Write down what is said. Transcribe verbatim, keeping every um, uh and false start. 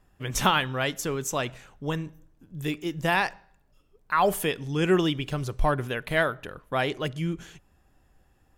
in time, right? So it's like when the it, that outfit literally becomes a part of their character, right? Like you